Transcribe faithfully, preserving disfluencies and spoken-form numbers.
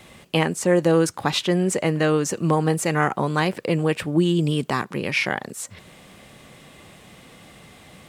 answer those questions and those moments in our own life in which we need that reassurance.